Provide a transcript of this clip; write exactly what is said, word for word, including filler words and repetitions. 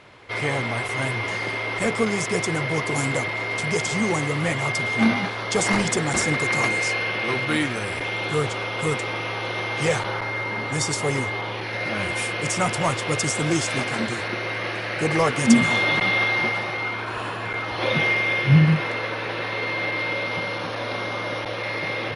Here, my friend. Hercules getting a boat lined up to get you and your men out of here. Just meet him at Cinco Torres. We'll be there. Good, good. Yeah, this is for you. Thanks. It's not much, but it's the least we can do. Good luck getting home.